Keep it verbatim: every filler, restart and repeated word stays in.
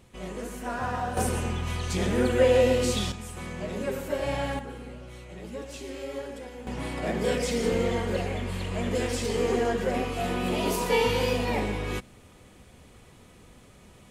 And a thousand generations, and your family, and your children, and their children, and their children, and his finger.